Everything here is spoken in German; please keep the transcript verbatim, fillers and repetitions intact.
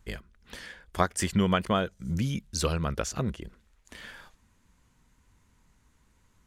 Er fragt sich nur manchmal, wie soll man das angehen?